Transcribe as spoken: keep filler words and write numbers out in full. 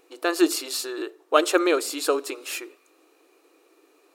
但是其实完全没有吸收进去。